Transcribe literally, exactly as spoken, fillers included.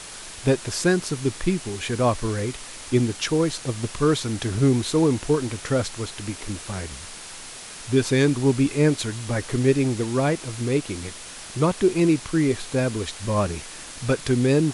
that the sense of the people should operate in the choice of the person to whom so important a trust was to be confided. This end will be answered by committing the right of making it, not to any pre-established body, but to men